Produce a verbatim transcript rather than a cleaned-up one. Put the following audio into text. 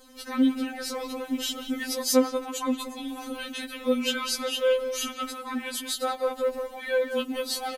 Stanie saloniczne nie zasada na początku, kiedy dobrze jasne, że przygotowanie z ustawa proponuje podmiot